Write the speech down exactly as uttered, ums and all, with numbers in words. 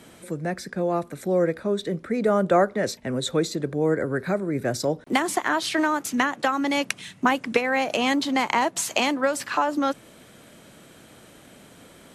Of Mexico off the Florida coast in pre-dawn darkness and was hoisted aboard a recovery vessel. NASA astronauts Matt Dominic, Mike Barrett, and Jeanette Epps, and Roscosmos